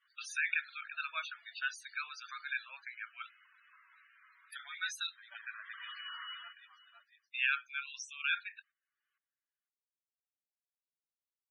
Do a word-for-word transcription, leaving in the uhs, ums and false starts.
بس هي كانت بتقول كده عشان ما كانتش عايز تتجوز الراجل اللي هو كان جابه لها. المهم اسال يا ابن الاسطوره كده.